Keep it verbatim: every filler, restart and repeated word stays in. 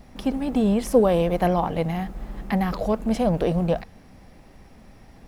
คิดไม่ดีซวยไปตลอดเลยนะอนาคตไม่ใช่ของตัวเองคนเดียว